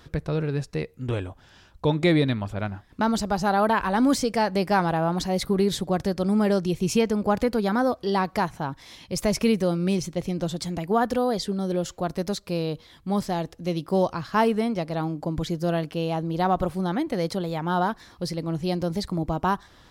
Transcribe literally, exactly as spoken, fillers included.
espectadores de este duelo. ¿Con qué viene Mozart, Ana? Vamos a pasar ahora a la música de cámara. Vamos a descubrir su cuarteto número diecisiete, un cuarteto llamado La Caza. Está escrito en mil setecientos ochenta y cuatro, es uno de los cuartetos que Mozart dedicó a Haydn, ya que era un compositor al que admiraba profundamente. De hecho, le llamaba, o se le conocía entonces como papá